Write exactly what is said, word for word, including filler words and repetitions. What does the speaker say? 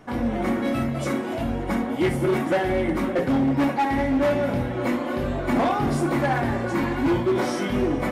Giffeltijn, het komt einde. Hoogste tijd, wil de ziel.